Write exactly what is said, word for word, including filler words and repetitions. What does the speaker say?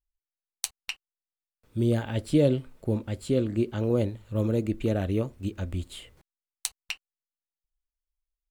Mia achiel kuom achiel gi ang'wen romre gi piero ariyo gi abich.